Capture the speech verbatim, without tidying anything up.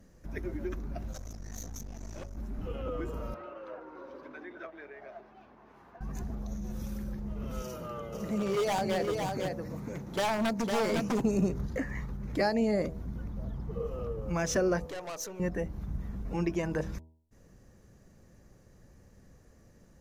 देखो वीडियो ये आ गया ये आ गया देखो क्या होना तुझे क्या नहीं है माशाल्लाह क्या मासूमियत है ऊंट के अंदर।